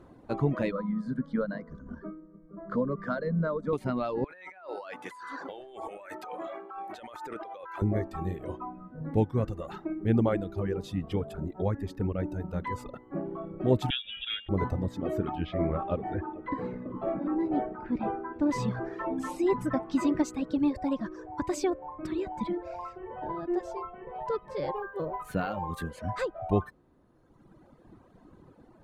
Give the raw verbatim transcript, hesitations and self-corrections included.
今回は譲る気はないからな。この可憐なお嬢さんは俺がお相手する。おうホワイト、邪魔してるとか考えてねえよ。僕はただ目の前の可愛らしい嬢ちゃんにお相手してもらいたいだけさ。もちろんまで楽しませる自信はあるぜ。何これ、どうしよう。スイーツが擬人化したイケメンふたりが私を取り合ってる。私どっち選ぶ？さあお嬢さん、はい、僕